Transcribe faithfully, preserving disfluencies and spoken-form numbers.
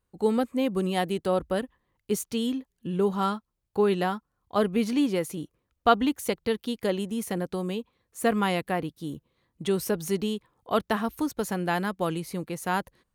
حکومت نے بنیادی طور پر اسٹیل، لوہا، کوئلہ اور بجلی جیسی پبلک سیکٹر کی کلیدی صنعتوں میں سرمایہ کاری کی جو سبسڈی اور تحفظ پسندانہ پالیسیوں کے ساتھ